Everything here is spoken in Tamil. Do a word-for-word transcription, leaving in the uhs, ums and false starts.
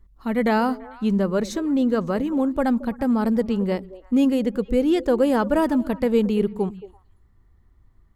அடடா, இந்த வருஷம் நீங்க வரி முன்பணம் கட்ட மறந்துட்டீங்க. நீங்க இதுக்கு பெரிய தொகை அபராதம் கட்ட வேண்டியிருக்கும்.